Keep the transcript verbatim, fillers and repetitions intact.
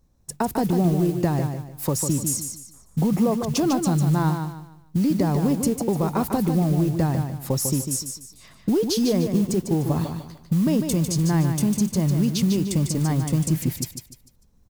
after the one wey die for seats. Goodluck Jonathan na leader wey take over after the one wey die for seats. Which year im take over? May twenty-ninth, twenty ten reach May twenty-ninth, twenty fifteen.